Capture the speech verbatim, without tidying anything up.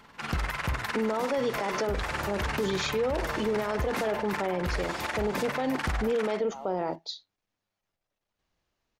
Nou dedicats a l'exposició i un altre per a conferències, que n'ocupen mil metres quadrats.